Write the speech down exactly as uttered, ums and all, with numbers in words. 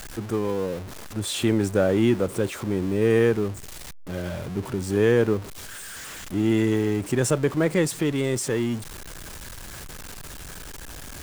do, dos times daí, do Atlético Mineiro, é, do Cruzeiro. E queria saber como é que é a experiência aí